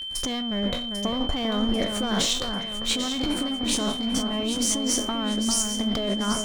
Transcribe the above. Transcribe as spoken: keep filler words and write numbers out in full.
stammered, all pale yet flushed. She wanted to fling herself into Marius' arms and dared not.